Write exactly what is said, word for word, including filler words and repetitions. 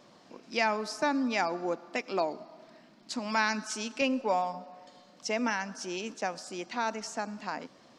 又新又活的路，從幔子經過，這幔子就是他的身體。